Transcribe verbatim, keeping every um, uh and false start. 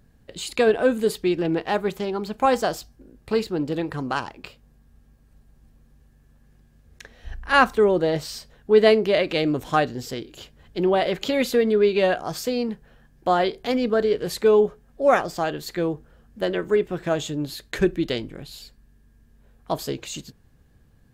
She's going over the speed limit, everything. I'm surprised that policeman didn't come back. After all this, we then get a game of hide and seek, in where if Kirisu and Yuiga are seen by anybody at the school or outside of school, then the repercussions could be dangerous. Obviously, because she's